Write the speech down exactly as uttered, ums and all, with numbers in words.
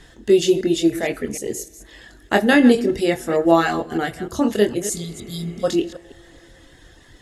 bougie bougie fragrances. I've known Nick and Pia for a while, and I can confidently say that they embody